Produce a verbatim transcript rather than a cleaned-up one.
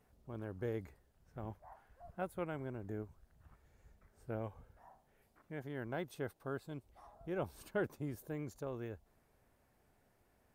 when they're big. So that's what I'm gonna do. So if you're a night shift person, you don't start these things till the